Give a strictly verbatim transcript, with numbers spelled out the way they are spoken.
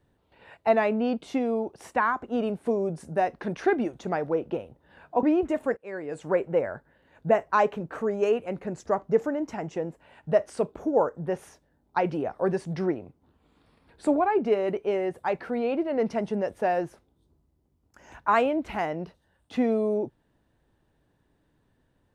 And I need to stop eating foods that contribute to my weight gain. Three different areas right there that I can create and construct different intentions that support this idea or this dream. So what I did is I created an intention that says, I intend to